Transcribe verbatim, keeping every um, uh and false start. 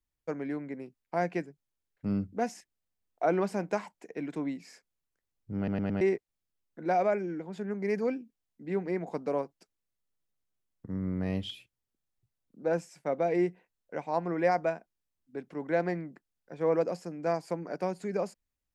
مليون جنيه حاجه كده. مم. بس قال له مثلا تحت الاتوبيس ايه، لا بقى ال خمسة مليون جنيه دول بيهم ايه مخدرات. ماشي. بس فبقى ايه، راحوا عملوا لعبه بالبروجرامنج، عشان هو الواد اصلا ده عصام طه دسوقي ده اصلا